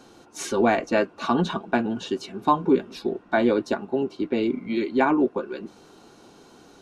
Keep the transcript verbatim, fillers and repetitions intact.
此外，在糖厂办公室前方不远处摆有蒋公提碑与压路滚轮。